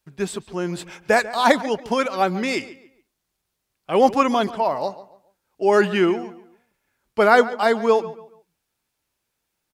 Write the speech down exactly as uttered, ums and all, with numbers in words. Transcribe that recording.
disciplines that I will put on me. I won't put them on Carl or you, but I, I will